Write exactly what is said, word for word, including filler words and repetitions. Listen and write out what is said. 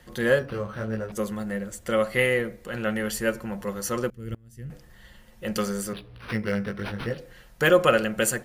oportunidad de trabajar de las dos maneras. Trabajé en la universidad como profesor de programación, entonces eso simplemente presencial. Pero para la empresa